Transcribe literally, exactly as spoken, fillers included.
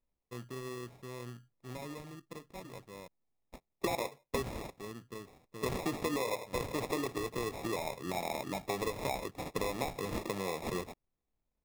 Porque son una vida muy precaria, o sea, claro, es existe la, existe lo que yo te decía, la, la pobreza extrema, es como